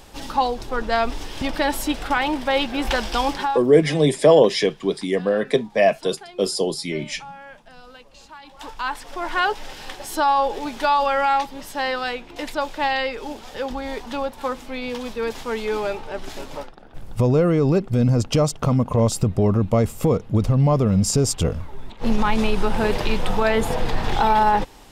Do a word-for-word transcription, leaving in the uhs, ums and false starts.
cold for them. You can see crying babies that don't have... Originally fellowshipped with the American Baptist Association. Are, uh, like shy to ask for help, so we go around, we say like, it's okay, we do it for free, we do it for you and everything for you. Valeria Litvin has just come across the border by foot with her mother and sister. In my neighborhood, it was uh,